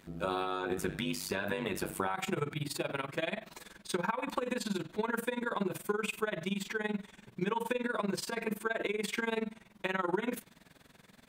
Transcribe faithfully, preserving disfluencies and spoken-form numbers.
Uh, it's a B seven. It's a fraction of a B seven, okay? So how we play this is a pointer finger on the first fret D string, middle finger on the second fret A string, and our ring